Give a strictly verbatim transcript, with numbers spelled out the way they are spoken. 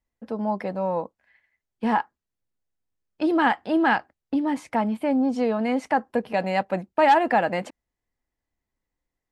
と思うけど、いや、今今今しかにせんにじゅうよねんしか時がね、やっぱいっぱいあるからね。